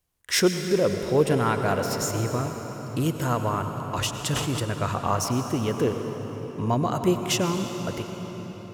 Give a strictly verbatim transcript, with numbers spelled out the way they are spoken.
क्षुद्रभोजनागारस्य सेवा एतावान् आश्चर्यजनकः आसीत् यत् मम अपेक्षाम् अतिक्रामत्।